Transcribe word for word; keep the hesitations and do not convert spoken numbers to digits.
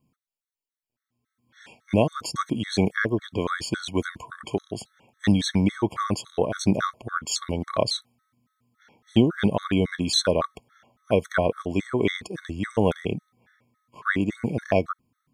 Now consider using Evergreen devices within Pro Tools and using Mevo Console as an outboard summing bus. Here in Audio MIDI setup, I've got a Leo eight and a Ukulele, creating an aggregate